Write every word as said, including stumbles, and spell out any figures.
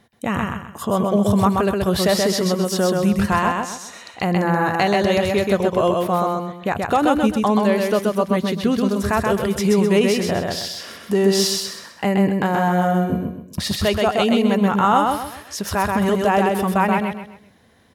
ja, gewoon een ongemakkelijk proces is, omdat het zo diep gaat. En uh, Ellen reageert daarop ook van, ja, het kan ook niet anders dat het wat met je doet, want het gaat over iets heel wezenlijks. Dus, en uh, ze spreekt wel één ding met me af. Ze vraagt me heel duidelijk van wanneer